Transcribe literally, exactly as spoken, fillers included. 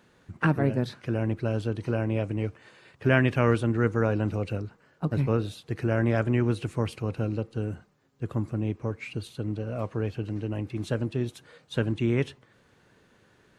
Ah, very good. Killarney Plaza, the Killarney Avenue, Killarney Towers and the River Island Hotel. Okay. I suppose the Killarney Avenue was the first hotel that the, the company purchased and uh, operated in the nineteen seventies, seventy-eight.